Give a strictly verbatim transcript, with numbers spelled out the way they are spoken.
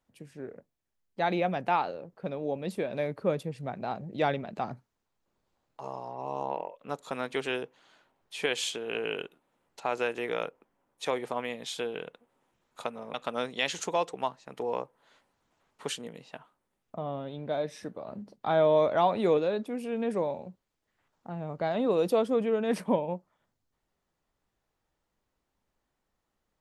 就是压力也蛮大的。可能我们选的那个课确实蛮大的，压力蛮大的。哦，那可能就是确实他在这个教育方面是可能可能严师出高徒嘛，想多 push 你们一下。嗯，应该是吧。哎呦，然后有的就是那种，哎呦，感觉有的教授就是那种，